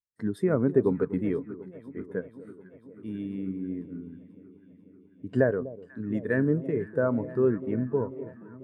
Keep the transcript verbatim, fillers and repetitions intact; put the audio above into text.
exclusivamente competitivo, ¿viste? Y, y claro, literalmente estábamos todo el tiempo